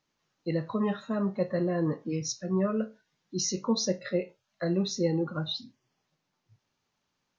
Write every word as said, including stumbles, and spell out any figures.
est la première femme catalane et espagnole qui s'est consacrée à l'océanographie.